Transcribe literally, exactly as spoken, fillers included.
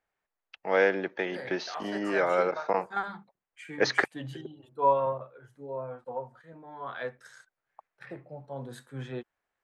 Ouais, les Et en péripéties fait, ça à tire la à ta fin. fin. Tu Est-ce que tu te dis: «Je dois je dois je dois vraiment être très content de ce que j'ai».